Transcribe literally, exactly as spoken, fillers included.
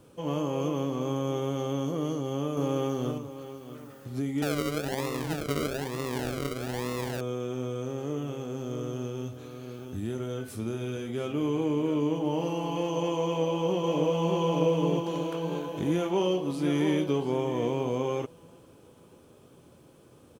گرفته گلو یه بغضی دوبار